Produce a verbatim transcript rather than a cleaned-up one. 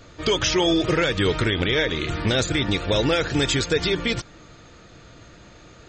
Ток-шоу «Радио Крым Реалии» на средних волнах на частоте пятьсот.